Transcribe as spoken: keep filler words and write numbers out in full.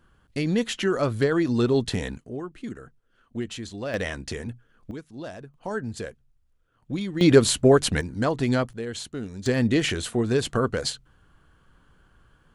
A mixture of very little tin or pewter, which is lead and tin, with lead hardens it. We read of sportsmen melting up their spoons and dishes for this purpose.